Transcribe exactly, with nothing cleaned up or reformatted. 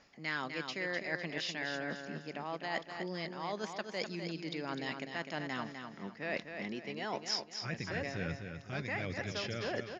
Now, now get your get air conditioner, conditioner get all that coolant, all the stuff that you need to do on that. Get that done now. Okay. Anything else? I think that's it. I think that was a good show.